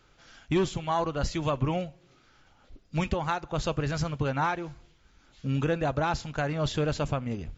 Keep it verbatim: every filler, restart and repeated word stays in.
Wilson Mauro da Silva Brum, muito honrado com a sua presença no plenário. Um grande abraço, um carinho ao senhor e à sua família.